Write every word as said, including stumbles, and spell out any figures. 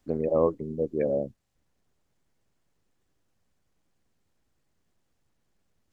Dedim ya o günler ya.